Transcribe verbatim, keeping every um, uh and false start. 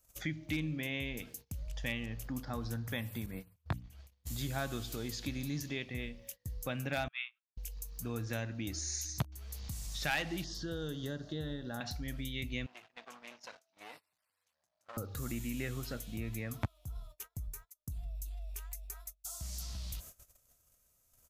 Fifteen मई two thousand twenty में। जी हाँ दोस्तों, इसकी रिलीज डेट है पंद्रह मई दो हज़ार बीस। शायद इस ईयर के लास्ट में भी ये गेम देखने को मिल सकती है, थोड़ी डिले हो सकती है गेम।